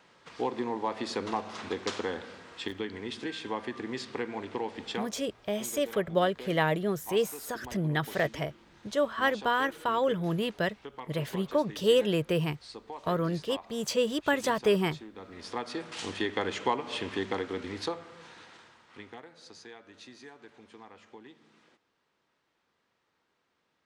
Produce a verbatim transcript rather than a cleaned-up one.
Ordinul va fi semnat de către cei doi ministri și va fi trimis spre monitor oficial. मुझे ऐसे football खिलाड़ियों से सख्त नफरत है जो हर बार फाउल होने पर रेफरी को घेर लेते हैं और उनके पीछे ही पड़ जाते हैं। în fiecare școală și în fiecare grădiniță prin care să se ia decizia de funcționare a școlii.